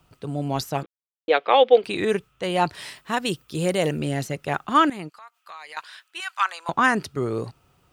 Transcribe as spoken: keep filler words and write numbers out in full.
muun muassa ja kaupunkiyrttejä, hävikkihedelmiä sekä hanhenkakkaa ja pienpanimo Ant Brew